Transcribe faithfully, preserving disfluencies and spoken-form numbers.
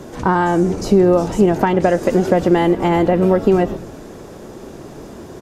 um, to you know find a better fitness regimen, and I've been working with